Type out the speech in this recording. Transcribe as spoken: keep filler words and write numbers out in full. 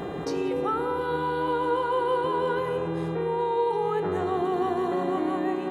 Divine.